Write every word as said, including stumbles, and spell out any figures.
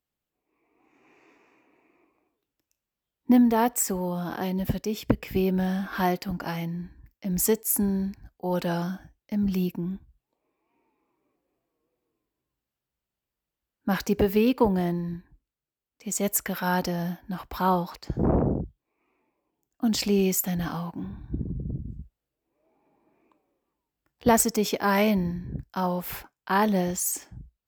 Nimm dazu eine für dich bequeme Haltung ein, im Sitzen oder im Liegen. Mach die Bewegungen, die es jetzt gerade noch braucht, und schließ deine Augen. Lasse dich ein auf alles,